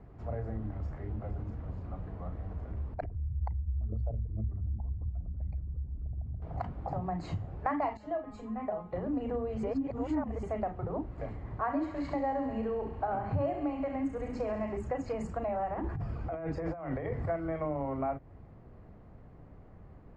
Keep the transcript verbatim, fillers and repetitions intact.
Surprising screen presence ప్రస్తుతం ఇవ్వాలి మరోసారి సినిమా చూడాలని కోరుకుంటున్నాను. Thank you so much. నాకు యాక్చువల్లీ ఒక చిన్న డౌట్, మీరు ఈ చేసేటప్పుడు అనీష్ కృష్ణ గారు మీరు హెయిర్ మెయింటెనెన్స్ గురించి ఏమైనా డిస్కస్ చేసుకునేవారా? చేసామండి, కానీ నేను నా